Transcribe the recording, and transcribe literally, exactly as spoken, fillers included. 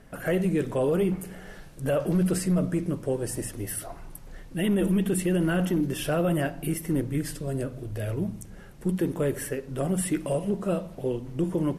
Heidegger govori da umjetnost ima bitno povijesni smisao. Naime, umjetnost je jedan način dešavanja istine bivstvovanja u delu, putem kojeg se donosi odluka o duhovnom